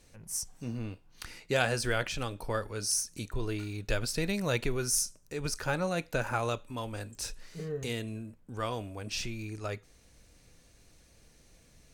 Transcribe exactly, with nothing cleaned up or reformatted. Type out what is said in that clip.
Mm-hmm. Yeah, his reaction on court was equally devastating. Like it was, it was kind of like the Halep moment mm. in Rome when she like